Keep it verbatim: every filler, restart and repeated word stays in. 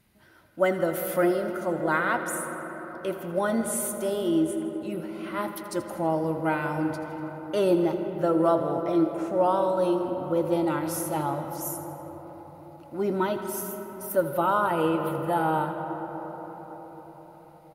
When the frame collapses, if one stays, you have to crawl around in the rubble and crawling within ourselves. We might survive the